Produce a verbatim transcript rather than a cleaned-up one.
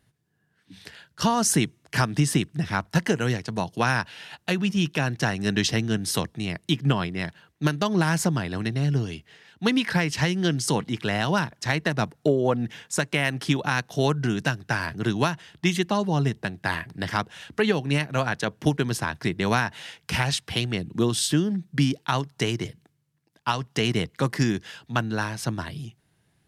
ข้อสิบคำที่สิบนะครับถ้าเกิดเราอยากจะบอกว่าไอ้วิธีการจ่ายเงินโดยใช้เงินสดเนี่ยอีกหน่อยเนี่ยมันต้องล้าสมัยแล้วแน่ๆเลยไม่มีใครใช้เงินสดอีกแล้วอ่ะใช้แต่แบบโอนสแกน คิว อาร์ Code หรือต่างๆหรือว่า Digital Wallet ต่างๆนะครับประโยคนี้เราอาจจะพูดเป็นภาษาอังกฤษได้ว่า cash payment will soon be outdated outdated ก็คือมันล้าสมัย